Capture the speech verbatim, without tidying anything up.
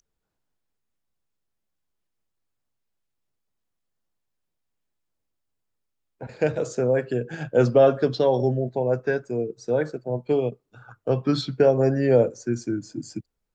C'est vrai qu'elle se balade comme ça en remontant la tête. euh, C'est vrai que ça fait un peu, un peu Super Nanny. Ouais. C'est, c'est, c'est, c'est